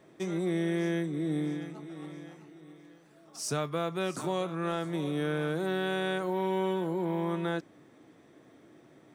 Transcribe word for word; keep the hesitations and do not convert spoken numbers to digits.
سبب خرمی او